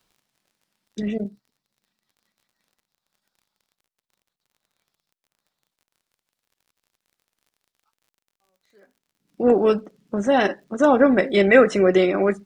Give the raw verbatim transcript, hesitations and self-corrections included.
就是我我我在我在澳洲没也没有进过电影院，我